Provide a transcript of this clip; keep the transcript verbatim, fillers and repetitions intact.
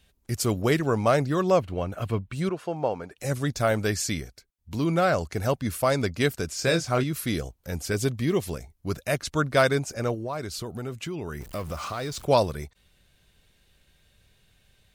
It's a way to remind your loved one of a beautiful moment every time they see it. Blue Nile can help you find the gift that says how you feel and says it beautifully, with expert guidance and a wide assortment of jewelry of the highest quality.